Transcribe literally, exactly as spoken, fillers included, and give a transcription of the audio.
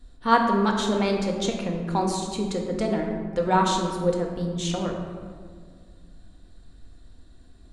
Had the much-lamented chicken constituted the dinner, the rations would have been short.